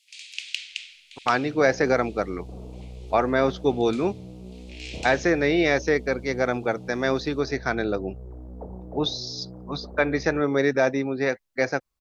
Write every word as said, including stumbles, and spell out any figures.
पानी को ऐसे गर्म कर लो और मैं उसको बोलूं ऐसे नहीं ऐसे करके गर्म करते हैं, मैं उसी को सिखाने लगूं। उस उस कंडीशन में मेरी दादी मुझे कैसा